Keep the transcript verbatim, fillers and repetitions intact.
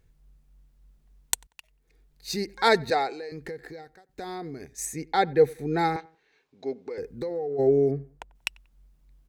Tsi adza le ŋkekea katã me si aɖe fu na gogbedɔwɔwɔwo.